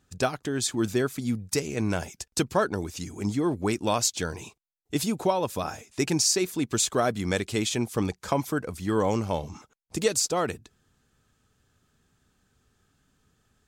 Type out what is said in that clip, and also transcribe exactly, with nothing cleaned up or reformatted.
Doctors who are there for you day and night to partner with you in your weight loss journey. If you qualify, they can safely prescribe you medication from the comfort of your own home. To get started.